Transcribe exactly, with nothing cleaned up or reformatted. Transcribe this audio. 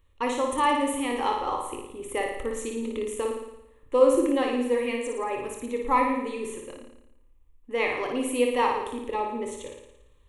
"I shall tie this hand up, Elsie," he said, proceeding to do so. "Those who do not use their hands aright must be deprived of the use of them. There, let me see if that will keep it out of mischief."